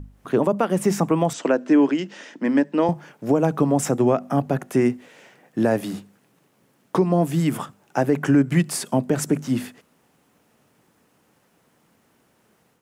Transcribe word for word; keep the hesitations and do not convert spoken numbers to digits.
On ne va pas rester simplement sur la théorie, mais maintenant, voilà comment ça doit impacter la vie. Comment vivre avec le but en perspective?